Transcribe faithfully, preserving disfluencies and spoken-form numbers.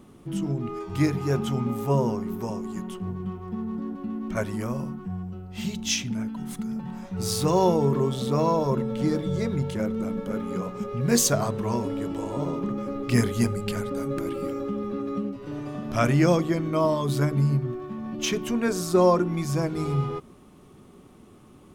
تون گریتون وای وایتون. پریا هیچی نگفتن، زار و زار گریه میکردن پریا، مثل ابرهای بهار گریه میکردن پریا. پریای نازنین چتونه زار میزنین؟